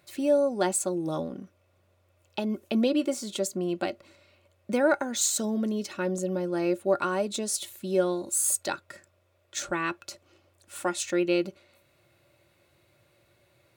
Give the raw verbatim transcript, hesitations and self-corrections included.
feel less alone. And and maybe this is just me, but there are so many times in my life where I just feel stuck, trapped, frustrated.